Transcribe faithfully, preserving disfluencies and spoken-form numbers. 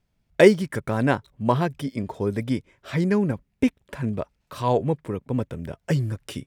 ꯑꯩꯒꯤ ꯀꯥꯀꯥꯅ ꯃꯍꯥꯛꯀꯤ ꯏꯪꯈꯣꯜꯗꯒꯤ ꯍꯩꯅꯧꯅ ꯄꯤꯛ ꯊꯟꯕ ꯈꯥꯎ ꯑꯃ ꯄꯨꯔꯛꯄ ꯃꯇꯝꯗ ꯑꯩ ꯉꯛꯈꯤ꯫